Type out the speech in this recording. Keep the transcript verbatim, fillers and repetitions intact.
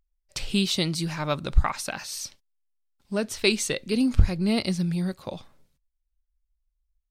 expectations you have of the process. Let's face it, getting pregnant is a miracle.